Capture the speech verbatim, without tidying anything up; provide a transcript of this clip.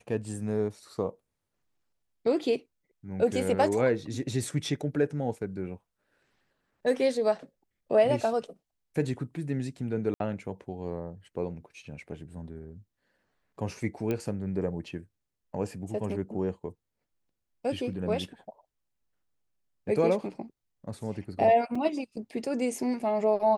K dix-neuf, tout ça. Ok. Donc, Ok, c'est euh, pas trop. ouais, j'ai j'ai switché complètement, en fait, de genre. Ok, je vois. Ouais, Mais je- d'accord, ok. en fait, j'écoute plus des musiques qui me donnent de la reine, tu vois, pour, euh, je sais pas, dans mon quotidien, je sais pas, j'ai besoin de... Quand je fais courir, ça me donne de la motive. En vrai, c'est beaucoup Ça quand te je vais motive. courir, quoi, si Ok, j'écoute de la ouais, je musique. comprends. Et Ok, toi, je alors? comprends. En ce moment, t'écoutes quoi? Euh, moi, j'écoute plutôt des sons, enfin, genre en